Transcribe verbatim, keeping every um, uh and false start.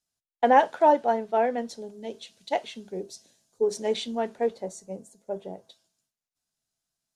An outcry by environmental and nature protection groups caused nationwide protests against the project.